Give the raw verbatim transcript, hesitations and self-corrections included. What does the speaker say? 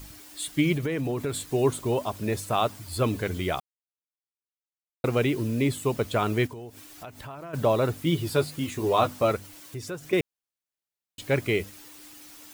Speedway motorsports को अपने साथ जम कर लिया। फरवरी उन्नीस सौ पचानवे को अठारह डॉलर फी हिस्स की शुरुआत पर हिस्स के करके